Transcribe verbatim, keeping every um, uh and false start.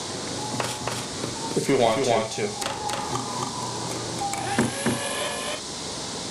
If you want, if you to. want to.